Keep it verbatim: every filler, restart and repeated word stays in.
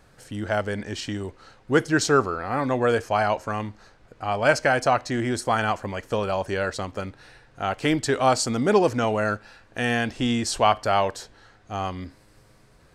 if you have an issue with your server. I don't know where they fly out from. Uh, last guy I talked to, he was flying out from like Philadelphia or something. Uh, came to us in the middle of nowhere, and he swapped out um,